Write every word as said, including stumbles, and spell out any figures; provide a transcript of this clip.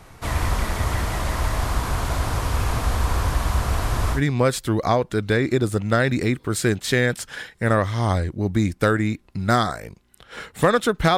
Pretty much throughout the day, it is a ninety-eight percent chance, and our high will be thirty-nine. Furniture Palace